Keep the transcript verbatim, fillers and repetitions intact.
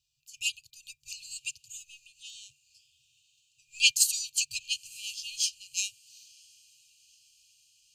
Тебя никто не полюбит, кроме меня. Нет, все, иди ко мне, твоя женщина, да?